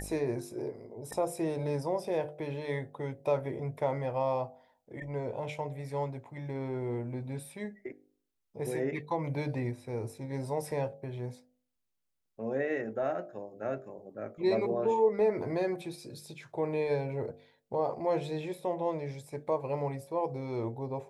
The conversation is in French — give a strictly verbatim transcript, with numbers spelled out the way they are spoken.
C'est, c'est- ça, c'est les anciens R P G que tu avais une caméra, une, un champ de vision depuis le, le dessus, et c'était Oui, comme deux D. C'est c'est les anciens R P G. oui, d'accord, d'accord, d'accord. Les Bah bon, je- nouveaux, même, même tu sais- si tu connais, je- moi, moi j'ai juste entendu, je sais pas vraiment l'histoire de God of